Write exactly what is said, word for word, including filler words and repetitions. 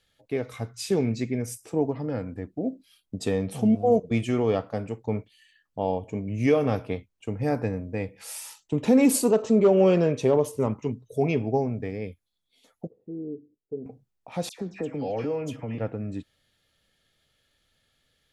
어깨가 같이 움직이는 스트로크를 하면 안 되고 이제 손목 음, 위주로 약간 조금 어, 좀 유연하게 좀 해야 되는데 좀 테니스 같은 경우에는 제가 봤을 때는 좀 공이 무거운데 혹시 좀 하실 때 좀 어려운 점이라든지